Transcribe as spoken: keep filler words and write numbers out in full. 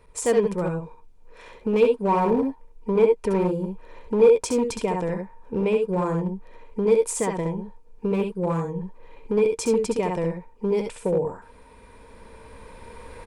Seventh row. Make one, knit three, knit two together, make one, knit seven, make one, knit two together, knit four.